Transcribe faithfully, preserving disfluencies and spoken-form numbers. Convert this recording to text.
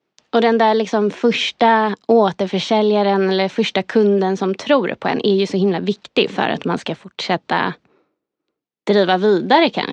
Och den där liksom första återförsäljaren eller första kunden som tror på en är ju så himla viktig för att man ska fortsätta driva vidare kanske.